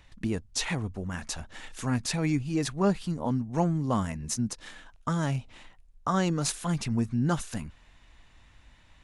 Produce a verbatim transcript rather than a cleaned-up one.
be a terrible matter, for I tell you he is working on wrong lines, and I, I must fight him with nothing.